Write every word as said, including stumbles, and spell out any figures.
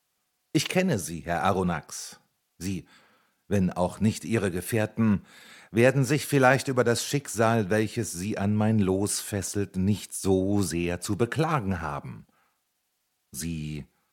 Ich kenne Sie, Herr Arronax. Sie, wenn auch nicht Ihre Gefährten, werden sich vielleicht über das Schicksal, welches Sie an mein Los fesselt, nicht so sehr zu beklagen haben. Sie